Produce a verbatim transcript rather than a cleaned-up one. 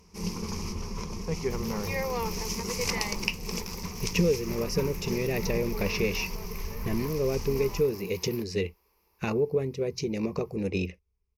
Thank you. Have a merry. You're welcome. Have a good day. Ekyozi nobasa n'okukinywera cyayo mu kasheshe namunonga watunga ekyozi ekinuzire ahabwokuba nikiba kiinemu akakunulira.